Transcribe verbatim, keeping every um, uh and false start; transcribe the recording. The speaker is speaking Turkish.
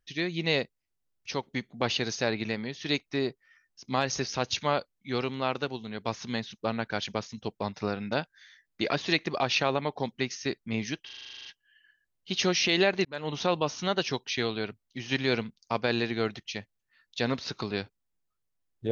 getiriyor. Yine çok büyük bir başarı sergilemiyor. Sürekli maalesef saçma yorumlarda bulunuyor basın mensuplarına karşı basın toplantılarında. Bir sürekli bir aşağılama kompleksi mevcut. Hiç hoş şeyler değil. Ben ulusal basına da çok şey oluyorum. Üzülüyorum haberleri gördükçe. Canım sıkılıyor.